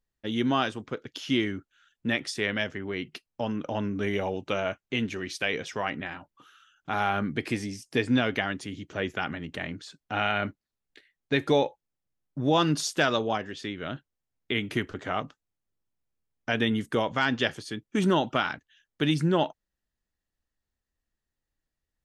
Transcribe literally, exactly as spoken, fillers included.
you might as well put the Q next to him every week on on the old uh, injury status right now, um, because he's there's no guarantee he plays that many games. Um, they've got one stellar wide receiver in Cooper Kupp, and then you've got Van Jefferson, who's not bad, but he's not